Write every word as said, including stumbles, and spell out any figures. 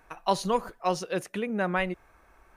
alsnog, als, het klinkt naar mij niet